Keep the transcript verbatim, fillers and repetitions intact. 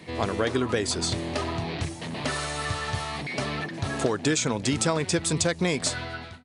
on a regular basis. For additional detailing tips and techniques,